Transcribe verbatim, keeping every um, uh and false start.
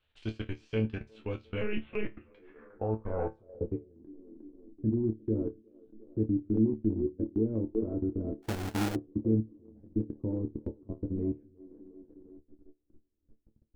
This sentence was very flippant. All cars have it. And it was judged that his religion was as well rather than trying to against him with the cause of condemnation.